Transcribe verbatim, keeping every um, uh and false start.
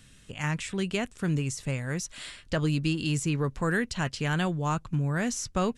actually get from these fairs. W B E Z reporter Tatiana Walk-Morris spoke